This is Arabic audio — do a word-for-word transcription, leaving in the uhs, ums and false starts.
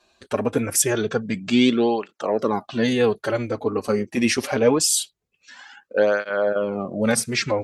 الاضطرابات النفسية اللي كانت بتيجي له، الاضطرابات العقلية والكلام ده كله، فبيبتدي يشوف هلاوس آآ وناس مش مو